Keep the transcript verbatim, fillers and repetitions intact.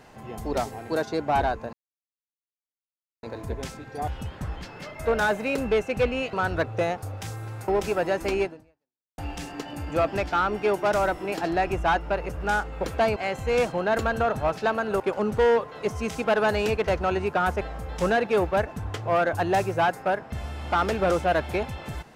पूरा पूरा शेप बाहर आता है निकल के। तो नाजरीन बेसिकली मान रखते हैं लोगों की वजह से ही ये दुनिया, जो अपने काम के ऊपर और अपनी अल्लाह की ज़ात पर इतना पुख्ता, ऐसे हुनरमंद और हौसलामंद लोग, उनको इस चीज़ की परवाह नहीं है कि टेक्नोलॉजी कहाँ से, हुनर के ऊपर और अल्लाह की ज़ात पर कामिल भरोसा रख के